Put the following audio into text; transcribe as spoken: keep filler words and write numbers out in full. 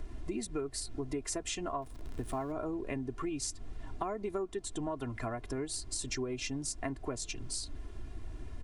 These books, with the exception of The Pharaoh and the Priest, are devoted to modern characters, situations, and questions.